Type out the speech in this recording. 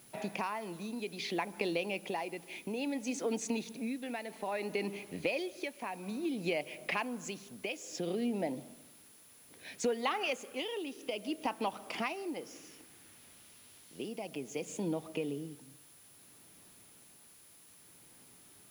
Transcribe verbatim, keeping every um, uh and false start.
vertikalen Linie die schlanke Länge kleidet. Nehmen Sie es uns nicht übel, meine Freundin, welche Familie kann sich des rühmen? Solange es Irrlichter gibt, hat noch keines weder gesessen noch gelegen.